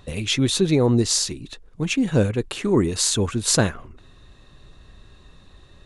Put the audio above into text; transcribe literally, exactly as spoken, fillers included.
She was sitting on this seat when she heard a curious sort of sound.